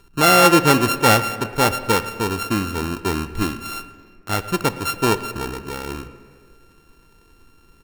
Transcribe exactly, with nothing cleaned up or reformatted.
Now we can discuss the prospects for the season in peace. I pick up the sportsman again.